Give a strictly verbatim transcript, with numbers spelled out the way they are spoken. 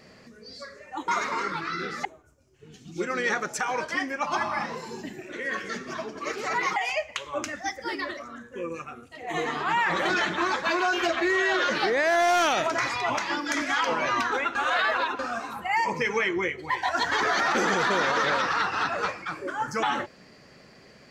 We don't even have a towel to clean it off. Here. Hold on. Put on the beer. Yeah. Okay, wait, wait, wait.